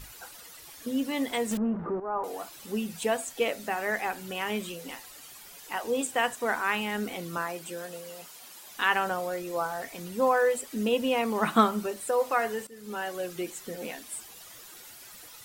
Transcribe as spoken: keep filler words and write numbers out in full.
even as we grow, we just get better at managing it. At least that's where I am in my journey. I don't know where you are in yours. Maybe I'm wrong, but so far this is my lived experience.